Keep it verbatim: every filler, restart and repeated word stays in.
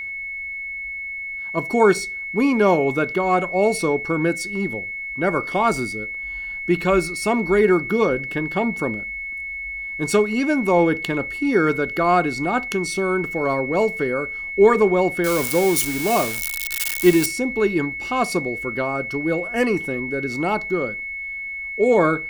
Of course, we know that God also permits evil, never causes it, because some greater good can come from it. And so even though it can appear that God is not concerned for our welfare or the welfare of those we love, it is simply impossible for God to will anything that is not good, or